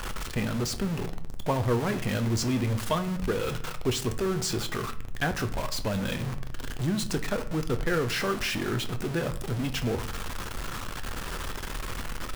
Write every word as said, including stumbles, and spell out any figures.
hand a spindle, while her right hand was leading a fine thread which the third sister, Atropos by name, used to cut with a pair of sharp shears at the depth of each mortar.